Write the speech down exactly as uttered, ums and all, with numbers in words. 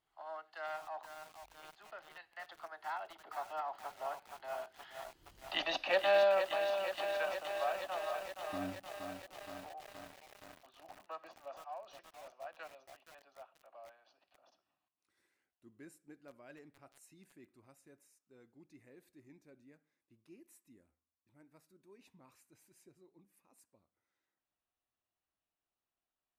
Und äh, auch super viele nette Kommentare, die ich bekomme, auch von Leuten, äh, die ich nicht kenne, die ich kenne, das weiter. Suchen mal ein bisschen was aus, schicken was weiter, da sind echt nette Sachen dabei, das ist echt klasse. Du bist mittlerweile im Pazifik, du hast jetzt äh, gut die Hälfte hinter dir. Wie geht's dir? Ich meine, was du durchmachst, das ist ja so unfassbar.